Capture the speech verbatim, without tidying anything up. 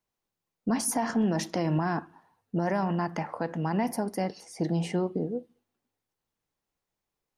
Маш сайхан морьтой юм аа. Морио унаад авахад манай цог зайл сэргэн шүү гэв.